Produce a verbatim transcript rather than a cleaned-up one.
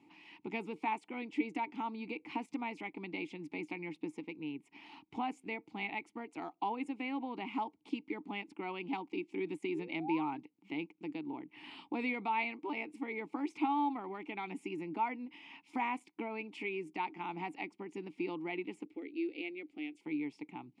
Because with fast growing trees dot com, you get customized recommendations based on your specific needs. Plus, their plant experts are always available to help keep your plants growing healthy through the season and beyond. Thank the good Lord. Whether you're buying plants for your first home or working on a seasoned garden, fast growing trees dot com has experts in the field ready to support you and your plants for years to come.